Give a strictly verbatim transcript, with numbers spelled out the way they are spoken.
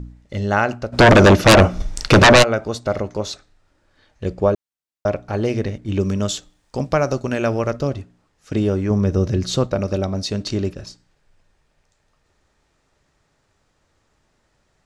en la alta torre del faro que daba a la costa rocosa, el cual era un lugar alegre y luminoso comparado con el laboratorio frío y húmedo del sótano de la mansión Chiligas.